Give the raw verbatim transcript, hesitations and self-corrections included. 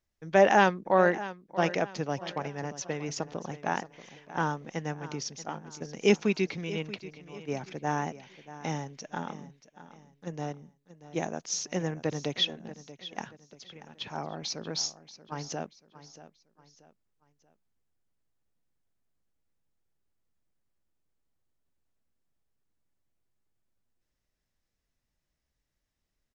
but um or um, like or, up to like twenty minutes, maybe something like that. Um, and then we do some songs, and if we do communion, communion will be after that, and um, and then yeah, that's and then benediction. Yeah, that's pretty much how our service lines up.